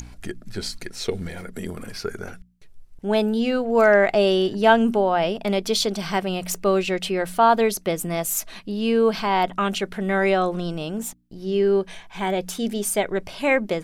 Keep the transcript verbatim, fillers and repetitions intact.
get, just get so mad at me when I say that. When you were a young boy, in addition to having exposure to your father's business, you had entrepreneurial leanings. You had a T V set repair business.